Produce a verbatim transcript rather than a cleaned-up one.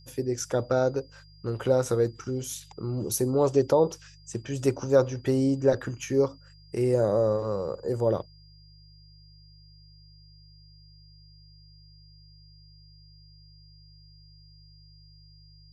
fait d'escapades. Donc là, ça va être plus, c'est moins détente, c'est plus découverte du pays, de la culture, et, euh, et voilà.